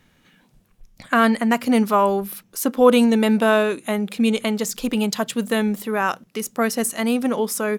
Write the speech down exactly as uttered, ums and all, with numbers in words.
Um, and that can involve supporting the member and community and just keeping in touch with them throughout this process, and even also